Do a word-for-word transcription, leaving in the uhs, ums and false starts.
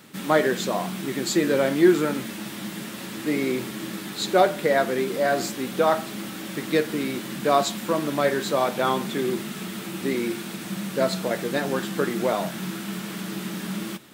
miter saw. You can see that I'm using the stud cavity as the duct to get the dust from the miter saw down to the dust collector. That works pretty well.